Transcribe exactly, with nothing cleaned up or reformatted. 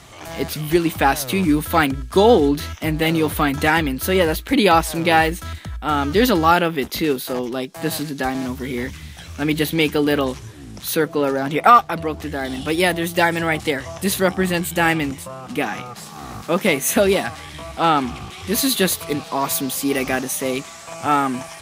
It's really fast too. You'll find gold, and then you'll find diamonds. So yeah, that's pretty awesome, guys. Um, there's a lot of it too. So like, this is a diamond over here. Let me just make a little circle around here. Oh, I broke the diamond. But yeah, there's diamond right there. This represents diamonds, guys. Okay, so yeah. Um, this is just an awesome seed, I gotta say. Um,